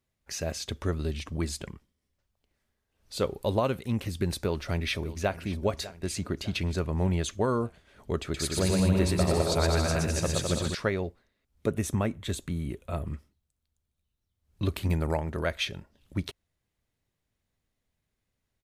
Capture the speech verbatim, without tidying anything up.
access to privileged wisdom. So a lot of ink has been spilled trying to show exactly what the secret teachings of Ammonius were, or to explain this vow of silence and its subsequent betrayal, but this might just be um, looking in the wrong direction. We